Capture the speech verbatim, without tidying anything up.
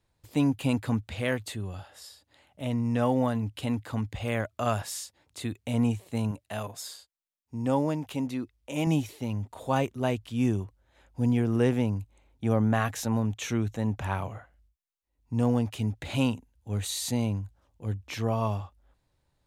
Nothing can compare to us, and no one can compare us to anything else. No one can do anything quite like you when you're living your maximum truth and power. No one can paint or sing or draw